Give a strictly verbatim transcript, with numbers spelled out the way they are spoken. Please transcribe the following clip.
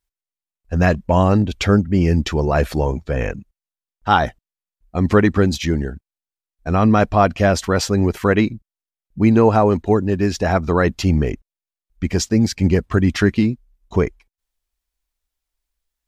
And that bond turned me into a lifelong fan. Hi, I'm Freddie Prinze Junior And on my podcast, Wrestling with Freddie, we know how important it is to have the right teammate, because things can get pretty tricky quick.